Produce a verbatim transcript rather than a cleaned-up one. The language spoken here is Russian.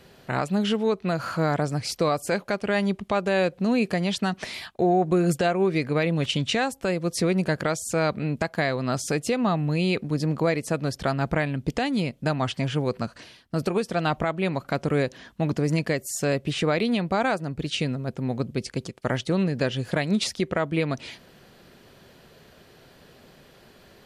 разных животных, о разных ситуациях, в которые они попадают. Ну и, конечно, об их здоровье говорим очень часто. И вот сегодня как раз такая у нас тема. Мы будем говорить, с одной стороны, о правильном питании домашних животных, но, с другой стороны, о проблемах, которые могут возникать с пищеварением по разным причинам. Это могут быть какие-то врожденные, даже и хронические проблемы.